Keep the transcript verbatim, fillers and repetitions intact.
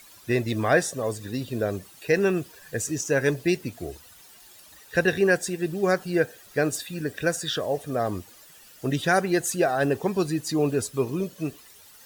den die meisten aus Griechenland kennen. Es ist der Rempetiko. Katharina Tsiridou hat hier ganz viele klassische Aufnahmen. Und ich habe jetzt hier eine Komposition des berühmten